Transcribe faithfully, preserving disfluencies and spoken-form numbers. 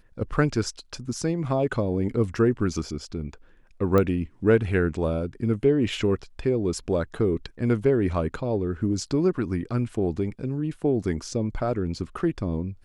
apprenticed to the same high calling of draper's assistant, a ruddy, red-haired lad in a very short, tailless black coat and a very high collar who was deliberately unfolding and refolding some patterns of cretonne